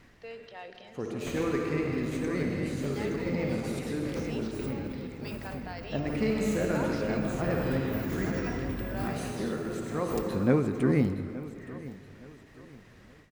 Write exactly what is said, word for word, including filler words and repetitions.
For to show the king his dream, so they came and stood before the king. And the king said unto them, I have been in a dream. My spirit was troubled to know the dream.